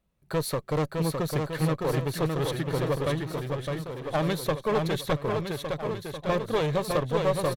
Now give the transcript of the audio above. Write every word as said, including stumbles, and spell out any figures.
ଏକ ସକାରାତ୍ମକ ଶିକ୍ଷଣ ପରିବେଶ ସୃଷ୍ଟି କରିବା ପାଇଁ ଆମେ ସକଳ ଚେଷ୍ଟା କରୁ, ମାତ୍ର ଏହା ସର୍ବଦା